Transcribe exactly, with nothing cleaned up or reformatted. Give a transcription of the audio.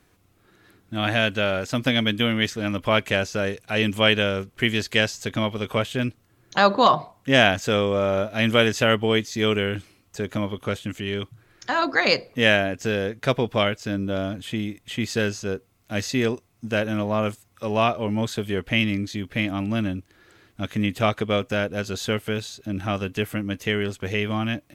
Now, I had uh, something I've been doing recently on the podcast. I, I invite a previous guest to come up with a question. Oh, cool. Yeah, so uh, I invited Sarah Boyce Yoder to come up with a question for you. Oh, great. Yeah, it's a couple parts, and uh, she she says that I see a, that in a lot of a lot or most of your paintings you paint on linen. Now, can you talk about that as a surface and how the different materials behave on it